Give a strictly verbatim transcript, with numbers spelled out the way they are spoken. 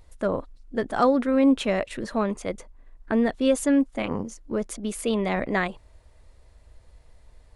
thought that the old ruined church was haunted, and that fearsome things were to be seen there at night.